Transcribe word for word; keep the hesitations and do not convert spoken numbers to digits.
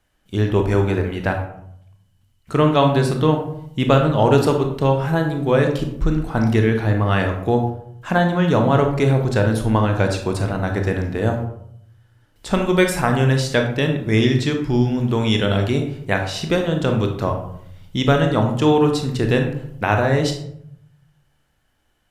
일도 배우게 됩니다. 그런 가운데서도 이반은 어려서부터 하나님과의 깊은 관계를 갈망하였고 하나님을 영화롭게 하고자 하는 소망을 가지고 자라나게 되는데요. 천구백사 년에 시작된 웨일즈 부흥운동이 일어나기 약 십여 년 전부터 이반은 영적으로 침체된 나라의